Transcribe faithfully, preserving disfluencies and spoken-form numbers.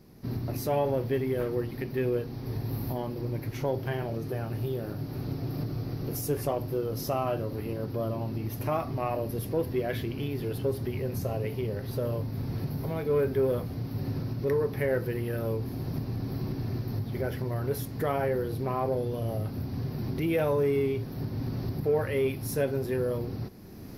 I saw a video where you could do it on when the control panel is down here. It sits off to the side over here, but on these top models it's supposed to be actually easier. It's supposed to be inside of here. So I'm going to go ahead and do a little repair video so you guys can learn. This dryer is model uh, D L E four eight seven zero